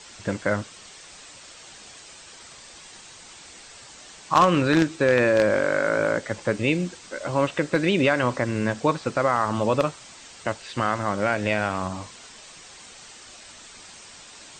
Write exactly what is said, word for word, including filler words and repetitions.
تنفعه. اه نزلت، آه، كان تدريب. هو مش كان تدريب يعني، هو كان كورس تبع مبادرة، مش عارف تسمع عنها ولا لا، اللي هي